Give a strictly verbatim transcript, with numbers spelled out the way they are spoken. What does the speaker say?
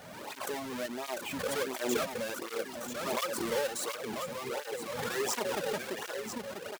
thing that not she doesn't know that. I'm on the wall, so I can run the wall.